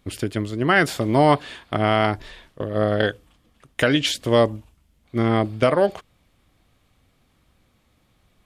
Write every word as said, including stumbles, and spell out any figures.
этим занимается, но количество дорог